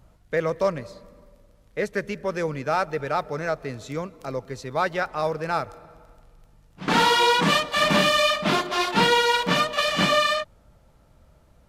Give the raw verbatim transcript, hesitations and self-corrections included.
Pelotones. Este tipo de unidad deberá poner atención a lo que se vaya a ordenar.